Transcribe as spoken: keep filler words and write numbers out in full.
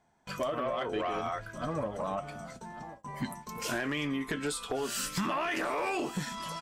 Why would a rock be good? I don't want to rock. I mean, you could just hold it. Michael!